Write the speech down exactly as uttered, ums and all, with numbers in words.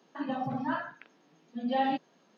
tidak pernah menjadi